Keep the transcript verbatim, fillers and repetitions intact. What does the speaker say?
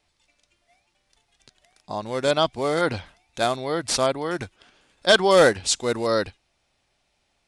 Onward and upward. Downward, sideward. Edward! Squidward!